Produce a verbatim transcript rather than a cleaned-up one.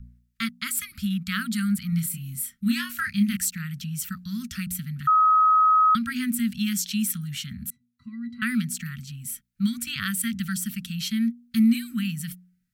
At S and P Dow Jones Indices, we offer index strategies for all types of investment, comprehensive E S G solutions, core retirement strategies, multi-asset diversification, and new ways of